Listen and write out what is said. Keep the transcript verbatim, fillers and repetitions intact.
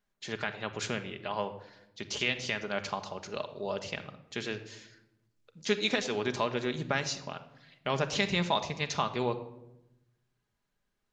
就是感情上不顺利，然后就天天在那儿唱陶喆，我天呐，就是就一开始我对陶喆就一般喜欢，然后他天天放，天天唱，给我